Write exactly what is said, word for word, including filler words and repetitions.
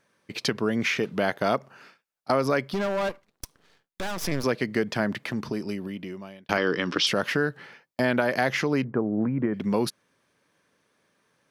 to bring shit back up, I was like, you know what? Now seems like a good time to completely redo my entire infrastructure. And I actually deleted most